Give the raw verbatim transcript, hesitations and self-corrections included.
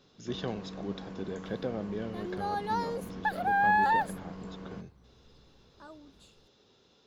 Sicherungsgurt hatte der Kletterer mehrere Karabiner, um sich alle paar Meter einhaken zu können.